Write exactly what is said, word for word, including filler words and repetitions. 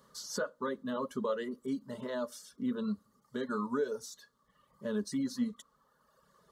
set right now to about eight, eight and a half, even bigger wrist, and it's easy